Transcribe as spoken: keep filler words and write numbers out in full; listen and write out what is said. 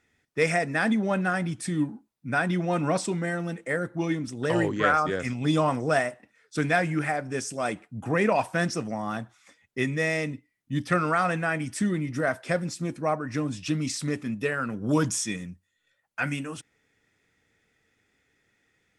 They had ninety-one ninety-two, ninety-one Russell Maryland, Eric Williams, Larry oh, Brown, yes, yes. and Leon Lett. So now you have this like great offensive line. And then you turn around in ninety-two and you draft Kevin Smith, Robert Jones, Jimmy Smith, and Darren Woodson. I mean, those